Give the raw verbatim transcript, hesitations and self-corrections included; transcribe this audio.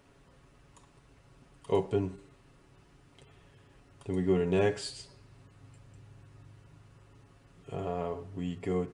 open, then we go to next, uh, we go